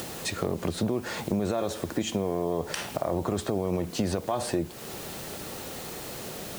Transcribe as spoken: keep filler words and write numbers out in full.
цих процедур. І ми зараз фактично використовуємо ті запаси,